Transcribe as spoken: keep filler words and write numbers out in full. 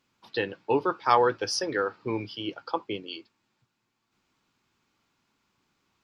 often overpowered the singer whom he accompanied.